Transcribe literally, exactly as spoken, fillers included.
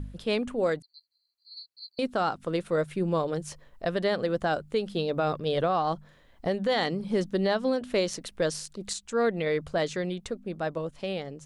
He came towards me thoughtfully for a few moments, evidently without thinking about me at all, and then his benevolent face expressed extraordinary pleasure, and he took me by both hands.